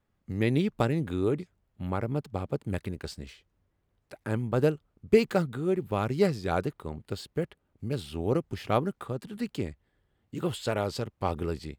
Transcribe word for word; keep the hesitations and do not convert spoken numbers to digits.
مےٚ نِیہ پنٕنۍ گٲڑۍ مرمت باپت میکینکس نش تہٕ امہ بدلہٕ بیٚیہ کانٛہہ گٲڑۍ واریاہ زیادٕ قۭمتس پیٹھ مےٚ زورٕ پشراونہٕ خٲطرٕ نہٕ کینٛہہ۔ یہ گوٚو سراسر پاگلٲزی!